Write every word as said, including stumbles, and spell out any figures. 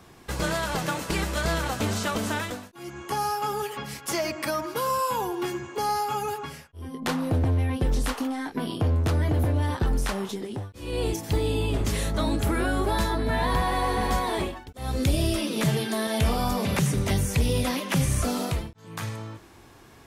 Don't give up, it's showtime. Take a moment now. When you're in the mirror, you're just looking at me. I'm everywhere, I'm so Julie. Please, please, don't prove I'm right. Tell me every night, oh, is it that sweet I guess so.